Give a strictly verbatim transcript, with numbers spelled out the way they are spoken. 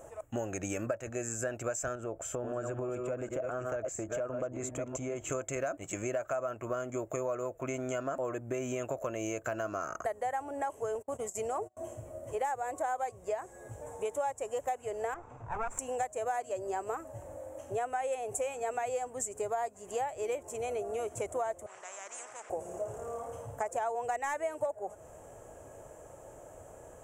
Mu ngeri yembategeezezza nti basanze okusoomoozebwa olw'ekirwadde kya anthrax ekyalumba disitulikiti y'Ekyotera ne kiviirako abantu bangi okwewala okulya ennyama olw'ebbeeyi y'enkoko ne yeekanama. Naddala mu nnaku enkulu zino era abantu abajja bye twategeka byonna abasinga tebaalya nnyama, nnyama y'ente, nnyama y'embuzi tebaagirya era ekinene nnyo kye twatunda yali nkoko. Kati awo nga n'ab'enkoko